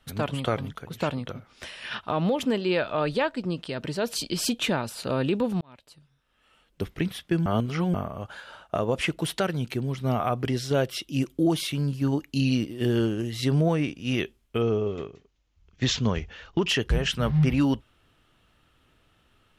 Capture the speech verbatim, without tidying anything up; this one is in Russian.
Кустарнику. Кустарник, конечно, Кустарнику. Да. А можно ли ягодники обрезать сейчас, либо в марте? Да, в принципе, Анжу. А вообще кустарники можно обрезать и осенью, и э, зимой, и э, весной. Лучше, конечно, период